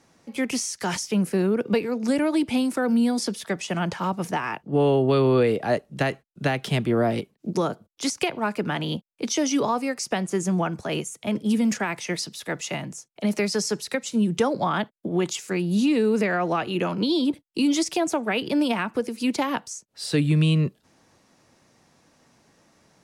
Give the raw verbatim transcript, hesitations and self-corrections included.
You're disgusting food, but you're literally paying for a meal subscription on top of that. Whoa, wait, wait, wait. I, that, that can't be right. Look, just get Rocket Money. It shows you all of your expenses in one place and even tracks your subscriptions. And if there's a subscription you don't want, which for you, there are a lot you don't need, you can just cancel right in the app with a few taps. So you mean